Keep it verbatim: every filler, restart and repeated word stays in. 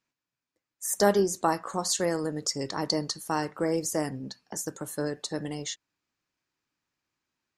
Studies by Crossrail Limited identified Gravesend as the preferred termination.